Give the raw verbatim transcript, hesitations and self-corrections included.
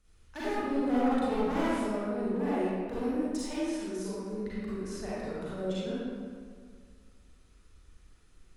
I don't mean they're not to be bad for their own way, but I wouldn't taste the sort of thing people expect of a clergyman.